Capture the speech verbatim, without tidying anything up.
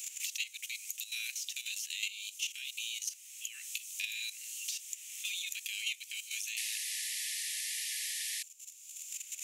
stay between the last, who is a Chinese orc, and oh, Yumiko, Yumiko, who is a